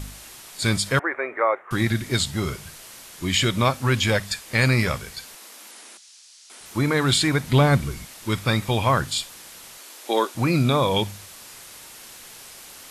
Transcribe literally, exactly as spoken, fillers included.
Since everything God created is good, we should not reject any of it. We may receive it gladly with thankful hearts, for we know